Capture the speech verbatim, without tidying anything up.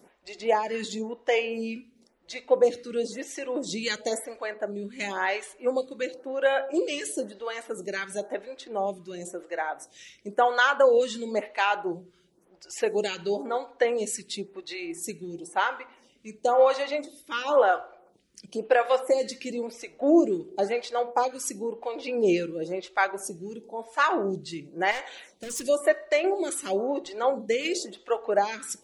de diárias de U T I, de coberturas de cirurgia até cinquenta mil reais e uma cobertura imensa de doenças graves, até vinte e nove doenças graves. Então, nada hoje no mercado segurador não tem esse tipo de seguro, sabe? Então, hoje a gente fala que para você adquirir um seguro, a gente não paga o seguro com dinheiro, a gente paga o seguro com saúde, né? Então, se você tem uma saúde, não deixe de procurar se